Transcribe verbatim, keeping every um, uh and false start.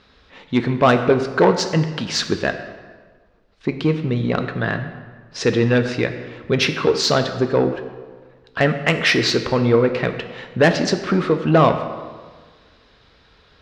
You can buy both gods and geese with them." "Forgive me, young man," said OEnothea when she caught sight of the gold. "I am anxious upon your account. That is a proof of love."